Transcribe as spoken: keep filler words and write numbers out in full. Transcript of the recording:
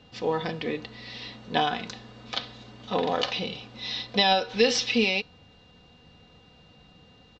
four hundred nine O R P. Now this pH